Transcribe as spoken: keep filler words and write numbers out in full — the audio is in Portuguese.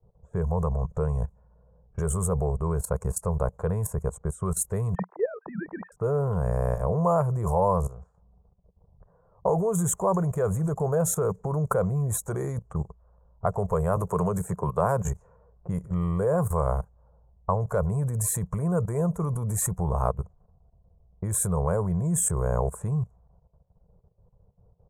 Sermão da Montanha, Jesus abordou essa questão da crença que as pessoas têm de que a vida cristã é um mar de rosas. Alguns descobrem que a vida começa por um caminho estreito, acompanhado por uma dificuldade que leva a um caminho de disciplina dentro do discipulado. Esse não é o início, é o fim.